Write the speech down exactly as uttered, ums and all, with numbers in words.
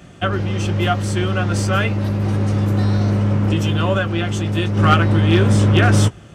That review should be up soon on the site. Did you know that we actually did product reviews? Yes.